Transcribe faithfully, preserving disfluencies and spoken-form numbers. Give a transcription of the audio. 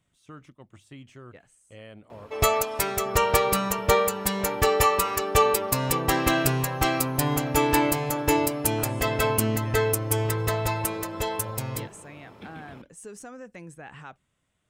surgical procedure. Yes. And yes, I am. Um, so some of the things that happen